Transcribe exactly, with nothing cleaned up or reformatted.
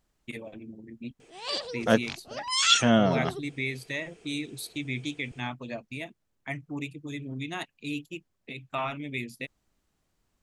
ये वाली मूवी भी, क्रेजी एक्सप्रेस। अच्छा। वो एक्चुअली बेस्ड है कि उसकी बेटी किडनैप हो जाती है, एंड पूरी की पूरी मूवी ना एक ही एक कार में बेस्ड है।